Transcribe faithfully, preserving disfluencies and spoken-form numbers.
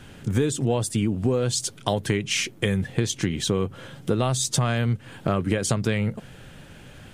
This was the worst outage in history. So the last time uh, we had something